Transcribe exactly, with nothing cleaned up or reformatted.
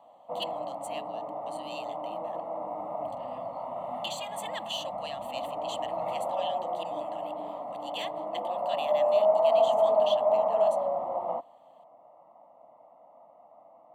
Kimondott cél volt az ő életében. És én azért nem sok olyan férfit ismerek, aki ezt hajlandó kimondani, hogy igen, nekem a karrieremnél igenis fontosabb például az,